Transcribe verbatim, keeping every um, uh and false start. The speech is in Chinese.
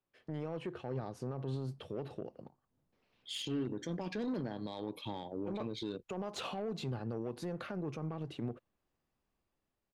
你要去考雅思，那不是妥妥的吗？是的，专八这么难吗？我靠，我真的是专八超级难的。我之前看过专八的题目，